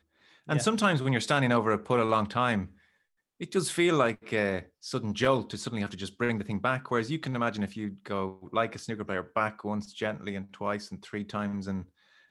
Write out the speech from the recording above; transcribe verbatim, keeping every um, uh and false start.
And yeah. sometimes when you're standing over a putt a long time, it does feel like a sudden jolt to suddenly have to just bring the thing back. Whereas you can imagine if you go like a snooker player back once gently and twice and three times, and